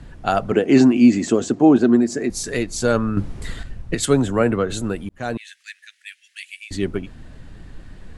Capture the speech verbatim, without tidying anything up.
uh, but it isn't easy. So I suppose, I mean, it's it's it's um, it swings and roundabouts, isn't it? You can use a claim company; it will make it easier, but you